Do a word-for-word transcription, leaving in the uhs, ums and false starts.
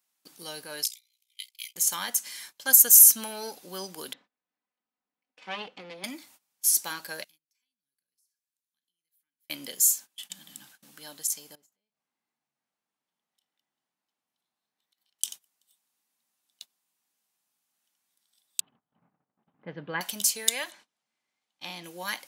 logos at the sides, plus a small Wilwood. Okay, and then Sparco fenders. I don't know if we'll be able to see those. There's a black interior and white